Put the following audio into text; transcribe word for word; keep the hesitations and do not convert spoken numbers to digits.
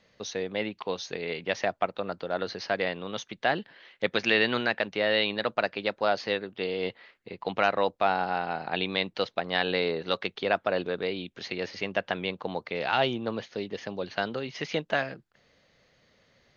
eh, médicos, eh, ya sea parto natural o cesárea en un hospital, eh, pues le den una cantidad de dinero para que ella pueda hacer de eh, comprar ropa, alimentos, pañales, lo que quiera para el bebé y pues ella se sienta también como que, ay, no me estoy desembolsando y se sienta